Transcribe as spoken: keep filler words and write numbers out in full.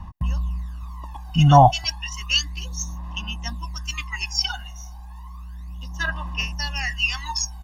que no, no tiene precedentes y ni tampoco tiene proyecciones. Es algo que estaba, digamos,